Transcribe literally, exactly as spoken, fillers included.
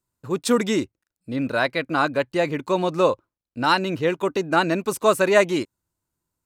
ಹುಚ್ಚ್ ಹುಡ್ಗಿ! ನಿನ್ ರ್ಯಾಕೆಟ್ನ ಗಟ್ಯಾಗ್ ಹಿಡ್ಕೋ ಮೊದ್ಲು. ನಾನ್ ನಿಂಗ್ ಹೇಳ್ಕೊಟ್ಟಿದ್ನ ನೆನ್ಪುಸ್ಕೋ ಸರ್ಯಾಗಿ.